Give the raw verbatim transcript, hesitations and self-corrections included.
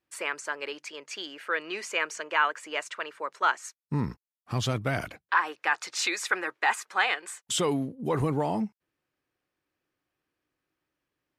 Samsung at A T and T for a new Samsung Galaxy S twenty-four Plus. Hmm. How's that bad? I got to choose from their best plans. So what went wrong?